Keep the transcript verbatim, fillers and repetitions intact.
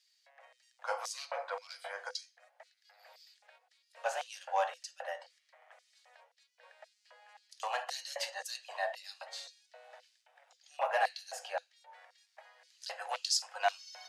Ka fi sabanta mahaifiyarka ce. Ba zan iya rabuwa da ita ba dadi. Domin ta dace da zabina da ya mace. Kuma magana ta gaskiya. Ɗabi'unta sun fi nan.